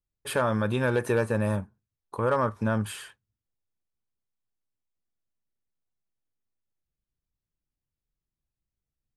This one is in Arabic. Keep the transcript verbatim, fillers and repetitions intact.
باشا، المدينة التي لا تنام. القاهرة ما بتنامش.